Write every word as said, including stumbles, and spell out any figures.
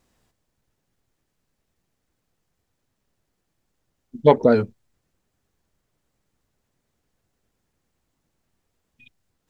بالظبط، ايوه.